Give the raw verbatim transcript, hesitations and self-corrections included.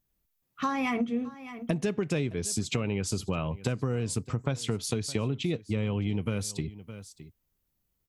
Hi, Andrew. Hi, Andrew. And Deborah Davis is joining us as well. Deborah is a professor of sociology at Yale University.